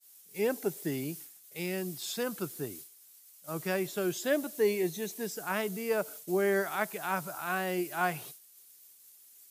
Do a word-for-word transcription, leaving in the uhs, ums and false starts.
empathy and sympathy. Okay, so sympathy is just this idea where I, I, I, I